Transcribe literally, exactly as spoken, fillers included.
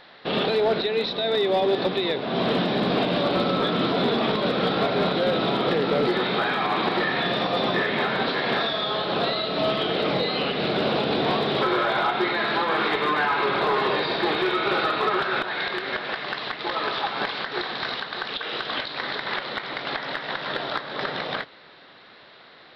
Tell you what, Jerry, stay where you are, we'll come to you. There you go.